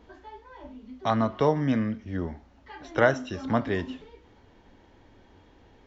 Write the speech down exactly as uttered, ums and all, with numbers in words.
анатомию страсти смотреть